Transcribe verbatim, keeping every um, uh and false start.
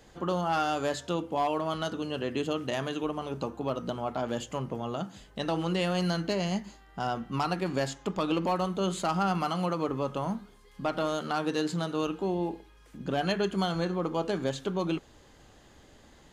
ఇప్పుడు ఆ వెస్ట్ పోవడం అన్నది కొంచెం రెడ్యూస్ అవుతుంది, డ్యామేజ్ కూడా మనకు తక్కువ పడుతుంది అనమాట ఆ వెస్ట్ ఉండటం వల్ల. ఇంతకుముందు ఏమైందంటే మనకి వెస్ట్ పగిలిపోవడంతో సహా మనం కూడా పడిపోతాం. బట్ నాకు తెలిసినంత వరకు గ్రనేడ్ వచ్చి మన మీద పడిపోతే వెస్ట్ పగిలి